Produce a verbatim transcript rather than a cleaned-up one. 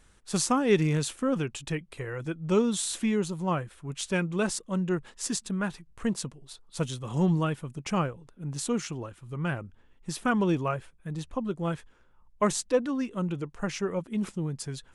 Society has further to take care that those spheres of life which stand less under systematic principles, such as the home life of the child and the social life of the man, his family life and his public life, are steadily under the pressure of influences